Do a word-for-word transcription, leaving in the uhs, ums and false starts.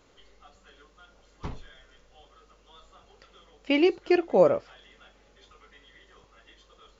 филипп киркоров